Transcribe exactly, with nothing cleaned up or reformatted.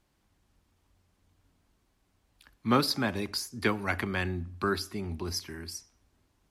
Most medics don't recommend bursting blisters.